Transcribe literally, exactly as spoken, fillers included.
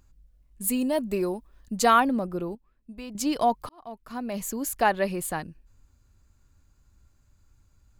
ਜ਼ੀਨਤ ਦਿਓ ਜਾਣ ਮਗਰੋਂ ਬੇਜੀ ਔਖਾ ਔਖਾ ਮਹਿਸੂਸ ਕਰ ਰਹੇ ਸਨ.